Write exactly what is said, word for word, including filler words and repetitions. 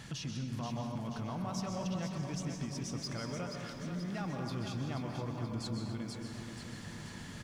Ще един-двама от моя канал, аз имам още някакви двеста и петдесет сабскрайбера. Няма, разбира се, няма хора, които да се удовлетворят.